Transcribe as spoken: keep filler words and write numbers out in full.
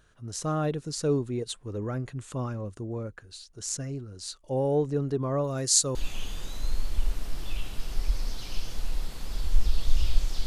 On the side of the Soviets were the rank and file of the workers, the sailors, all the undemoralized souls.